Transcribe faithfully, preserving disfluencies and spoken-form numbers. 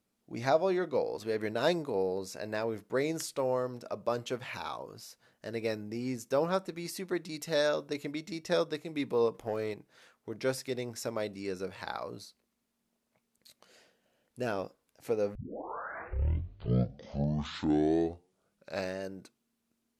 we have all your goals. We have your nine goals, and now we've brainstormed a bunch of hows. And again, these don't have to be super detailed. They can be detailed. They can be bullet point. We're just getting some ideas of hows. Now, for the crucial and